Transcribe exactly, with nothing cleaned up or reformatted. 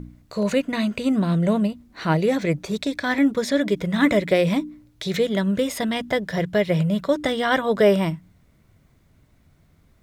Covid nineteen मामलों में हालिया वृद्धि के कारण बुजुर्ग इतना डर गए हैं कि वे लंबे समय तक घर पर रहने को तैयार हो गए हैं।